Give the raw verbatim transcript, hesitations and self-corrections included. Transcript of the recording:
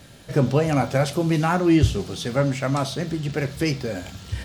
A campanha lá atrás combinaram isso, você vai me chamar sempre de prefeita.